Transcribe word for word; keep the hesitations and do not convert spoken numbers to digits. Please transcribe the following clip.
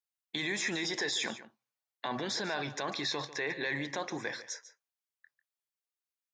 Il eut une hésitation. Un bon samaritain qui sortait la lui tint ouverte.